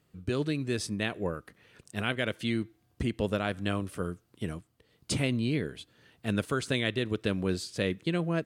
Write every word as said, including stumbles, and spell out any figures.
building this network, and I've got a few people that I've known for, you know, ten years. And the first thing I did with them was say, you know what,